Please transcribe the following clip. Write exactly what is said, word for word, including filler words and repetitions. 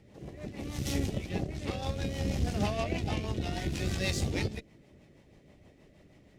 This winter